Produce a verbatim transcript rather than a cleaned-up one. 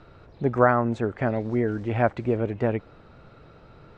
the grounds are kind of weird. You have to give it a dedication.